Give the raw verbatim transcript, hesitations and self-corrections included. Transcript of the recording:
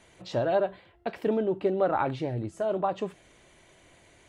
الشراره اكثر منه كان مر على الجهه اليسار وبعد شوف